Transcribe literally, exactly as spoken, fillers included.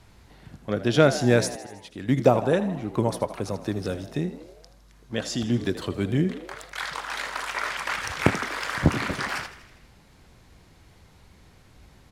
On a déjà un cinéaste qui est Luc Dardenne. Je commence par présenter mes invités. Merci Luc d'être venu.